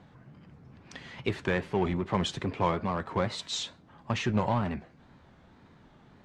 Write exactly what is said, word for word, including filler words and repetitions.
If therefore he would promise to comply with my requests, I should not iron him.